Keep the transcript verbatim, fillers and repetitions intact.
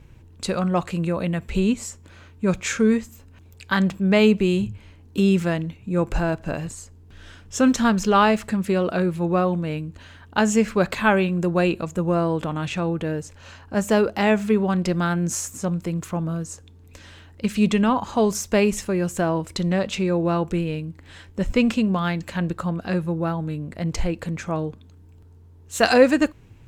to unlocking your inner peace, your truth, and maybe even your purpose. Sometimes life can feel overwhelming, as if we're carrying the weight of the world on our shoulders, as though everyone demands something from us. If you do not hold space for yourself to nurture your well-being, the thinking mind can become overwhelming and take control. So over the